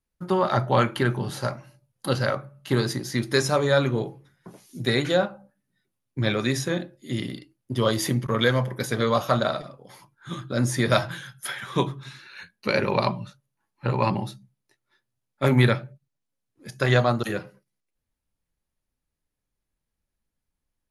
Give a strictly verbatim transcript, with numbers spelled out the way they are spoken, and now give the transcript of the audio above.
a cualquier cosa. O sea, quiero decir, si usted sabe algo de ella, me lo dice y yo ahí sin problema porque se me baja la, la ansiedad. Pero, pero vamos, pero vamos. Ay, mira, está llamando ya.